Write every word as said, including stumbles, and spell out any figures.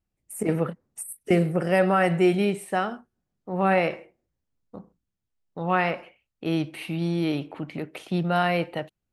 C'est vrai, c'est vraiment un délice, hein? Ouais, ouais. Et puis, écoute, le climat est